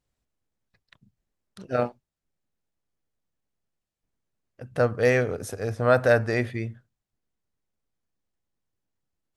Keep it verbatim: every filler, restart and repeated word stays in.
اه. طب ايه س- سمعت قد ايه فيه؟